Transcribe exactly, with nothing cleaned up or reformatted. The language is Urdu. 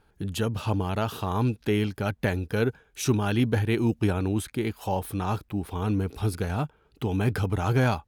جب ہمارا خام تیل کا ٹینکر شمالی بحر اوقیانوس کے ایک خوفناک طوفان میں پھنس گیا تو میں گھبرا گیا۔